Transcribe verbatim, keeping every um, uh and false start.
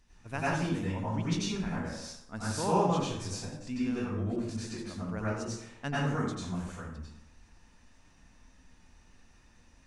That evening, on reaching Paris, I saw Monsieur Cassette deliver walking sticks and umbrellas and wrote to my friend.